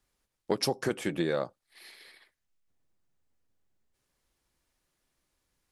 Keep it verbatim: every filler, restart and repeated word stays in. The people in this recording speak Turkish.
O çok kötüydü ya.